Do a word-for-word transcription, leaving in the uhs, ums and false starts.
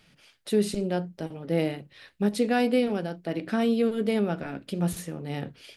中心だったので、間違い電話だったり、勧誘電話が来ますよね。